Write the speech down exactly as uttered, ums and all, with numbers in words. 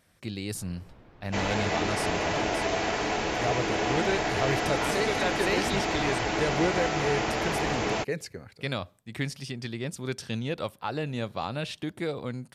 gelesen. Ein neuer Nirvana-Song. Ja, aber der wurde, habe ich tatsächlich, tatsächlich gelesen, der wurde mit künstlicher Intelligenz gemacht. Genau, die künstliche Intelligenz wurde trainiert auf alle Nirvana-Stücke und